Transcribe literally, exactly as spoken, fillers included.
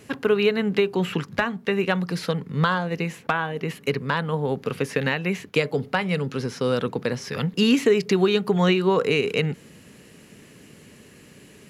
provienen de consultantes, digamos que son madres, padres, hermanos o profesionales que acompañan un proceso de recuperación y se distribuyen, como digo, eh, en